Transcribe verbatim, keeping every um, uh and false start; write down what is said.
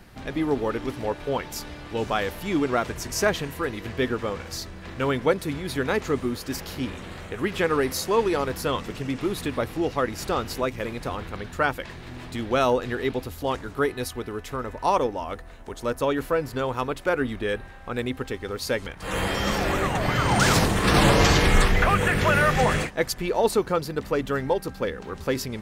and be rewarded with more points. Blow by a few in rapid succession for an even bigger bonus. Knowing when to use your Nitro Boost is key. It regenerates slowly on its own, but can be boosted by foolhardy stunts like heading into oncoming traffic. Do well, and you're able to flaunt your greatness with the return of Autolog, which lets all your friends know how much better you did on any particular segment. X P also comes into play during multiplayer, where placing